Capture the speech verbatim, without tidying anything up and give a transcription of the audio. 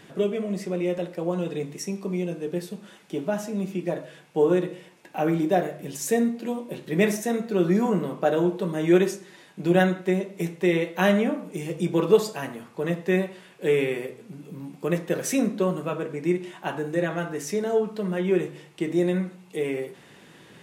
La propia Municipalidad de Talcahuano de treinta y cinco millones de pesos, que va a significar poder habilitar el centro, el primer centro diurno para adultos mayores durante este año eh, y por dos años. Con este, eh, con este recinto nos va a permitir atender a más de cien adultos mayores que tienen... Eh,